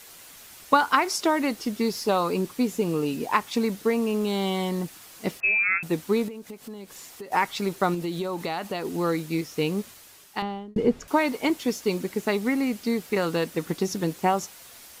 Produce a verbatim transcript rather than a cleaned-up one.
Well, I've started to do so increasingly, actually bringing in a f- the breathing techniques actually from the yoga that we're using. And it's quite interesting because I really do feel that the participant tells